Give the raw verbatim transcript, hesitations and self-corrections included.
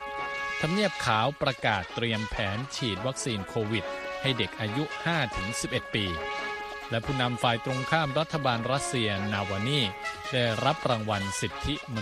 ทำเนียบขาวประกาศเตรียมแผนฉีดวัคซีนโควิดให้เด็กอายุ ห้าถึงสิบเอ็ด ปีและผู้นำฝ่ายตรงข้ามรัฐบาลรัสเซียนาวานีได้รับรางวัลสิทธิ